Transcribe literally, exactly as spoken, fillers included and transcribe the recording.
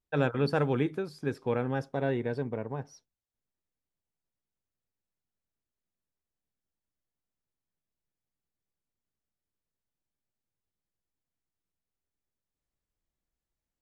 talar los arbolitos, les cobran más para ir a sembrar más.